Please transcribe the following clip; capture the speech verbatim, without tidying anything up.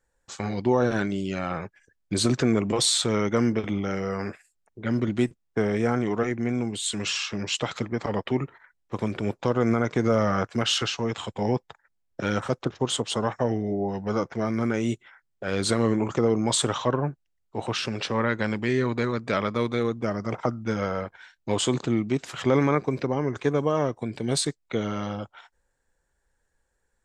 فموضوع يعني آه، نزلت من الباص آه، جنب ال آه، جنب البيت، آه، يعني قريب منه، بس مش مش تحت البيت على طول. فكنت مضطر ان انا كده اتمشى شوية خطوات. آه، خدت الفرصة بصراحة، وبدأت بقى ان انا ايه، آه، زي ما بنقول كده بالمصري اخرم، واخش من شوارع جانبية، وده يودي على ده وده يودي على ده لحد آه، ما وصلت للبيت. في خلال ما انا كنت بعمل كده بقى كنت ماسك آه،